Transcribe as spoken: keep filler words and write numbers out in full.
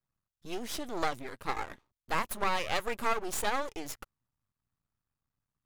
You should love your car. That's why every car we sell is